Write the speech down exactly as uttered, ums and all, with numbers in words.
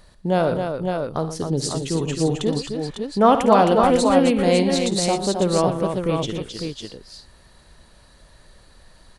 No, no, answered Mister George Waters, not while a prisoner remains to suffer the wrath of prejudice.